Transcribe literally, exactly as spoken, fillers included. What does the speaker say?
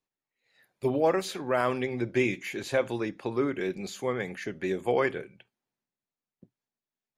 The water surrounding the beach is heavily polluted and swimming should be avoided.